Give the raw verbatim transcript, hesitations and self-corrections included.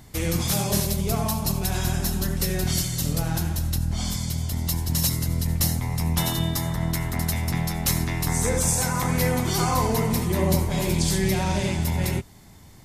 This is how you hold your patriotic faith.